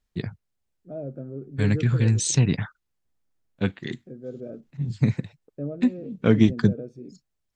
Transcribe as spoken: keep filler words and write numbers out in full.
Ya. Ah, tampoco, Pero yo, no yo quiero jugar en tampoco. serio. Ok. Es verdad. Démosle Ok, con- intentar así.